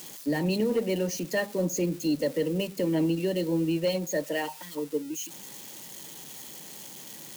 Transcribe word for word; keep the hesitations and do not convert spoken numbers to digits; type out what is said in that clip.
La minore velocità consentita permette una migliore convivenza tra auto, biciclette